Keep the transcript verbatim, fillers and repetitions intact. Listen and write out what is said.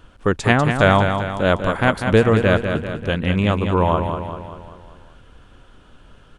For town fowl, they are perhaps better adapted than any other variety.